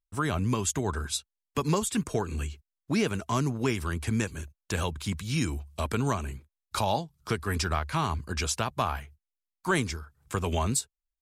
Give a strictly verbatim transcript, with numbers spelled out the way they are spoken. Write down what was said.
on most orders. But most importantly, we have an unwavering commitment to help keep you up and running. Call, click Grainger dot com, or just stop by. Grainger, for the ones